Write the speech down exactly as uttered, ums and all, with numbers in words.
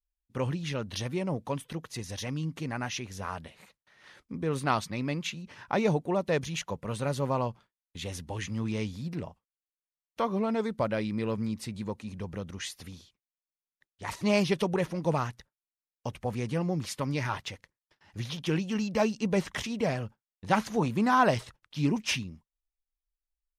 Prohlížel dřevěnou konstrukci z řemínky na našich zádech. Byl z nás nejmenší a jeho kulaté bříško prozrazovalo, že zbožňuje jídlo. Takhle nevypadají milovníci divokých dobrodružství. Jasně, že to bude fungovat, odpověděl mu místo mě Háček. Vždyť lidi lídají i bez křídel. Za svůj vynález ti ručím.